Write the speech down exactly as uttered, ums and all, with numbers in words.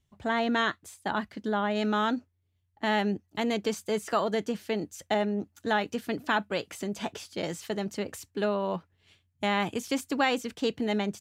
play mats that I could lie him on. Um, and then just it's got all the different um, like different fabrics and textures for them to explore. Yeah, it's just the ways of keeping them entertained.